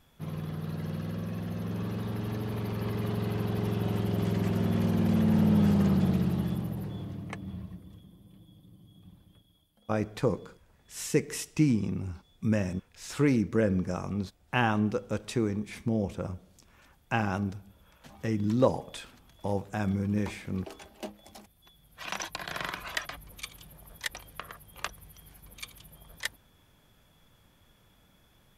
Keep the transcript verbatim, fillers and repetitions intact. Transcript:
I took sixteen men, three Bren guns and a two-inch mortar, and a lot of ammunition.